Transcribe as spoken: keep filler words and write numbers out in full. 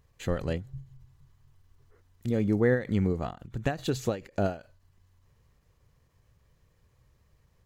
shortly. You know, you wear it and you move on. But that's just like a...